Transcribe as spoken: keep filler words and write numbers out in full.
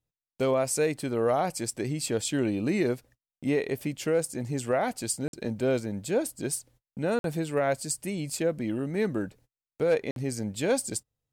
Though I say to the righteous that he shall surely live, yet if he trust in his righteousness and does injustice, none of his righteous deeds shall be remembered. But in his injustice